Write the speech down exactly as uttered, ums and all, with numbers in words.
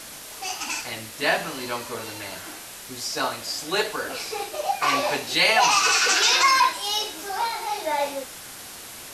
And definitely don't go to the man who's selling slippers and pajamas.